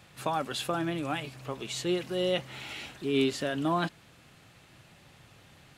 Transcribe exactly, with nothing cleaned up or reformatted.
Fibrous foam anyway, you can probably see it there, is uh, nice.